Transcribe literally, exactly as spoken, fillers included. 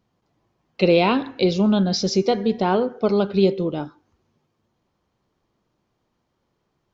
Crear és una necessitat vital per la criatura.